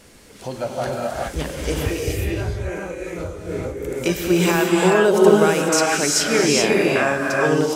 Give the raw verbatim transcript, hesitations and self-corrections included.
Hold that back. Yeah. If we, if we have all of the right criteria and all of